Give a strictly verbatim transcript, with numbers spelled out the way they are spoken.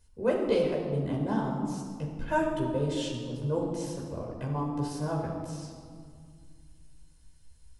When they had been announced, a perturbation was noticeable among the servants.